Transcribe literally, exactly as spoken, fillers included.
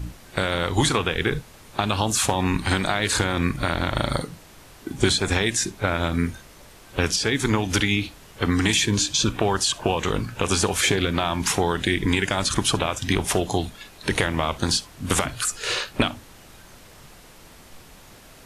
uh, hoe ze dat deden aan de hand van hun eigen, uh, dus het heet um, het zevenhonderddrie Munitions Support Squadron. Dat is de officiële naam voor de Amerikaanse groep soldaten die op Volkel de kernwapens beveiligt. Nou,